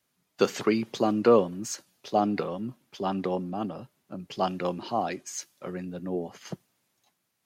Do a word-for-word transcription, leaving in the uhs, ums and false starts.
The three Plandômes, Plandôme, Plandôme Manor and Plandôme Heights, are in the north.